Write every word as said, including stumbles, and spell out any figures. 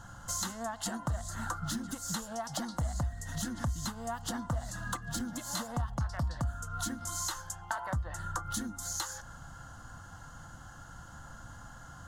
Yeah, I got that. You get, yeah, I got that. You, yeah, I got that. You get, yeah, I got that. Juice, I got that. Juice.